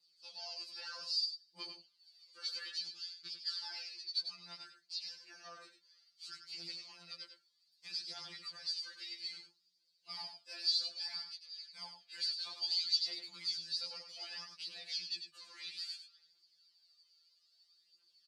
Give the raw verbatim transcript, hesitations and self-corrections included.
The law of malice. Luke, verse thirty-two, be kind to one another, tender-hearted, forgiving one another, as God in Christ forgave you. Wow, that is so packed. Now, there's a couple huge takeaways from this I want to point out in connection to grief.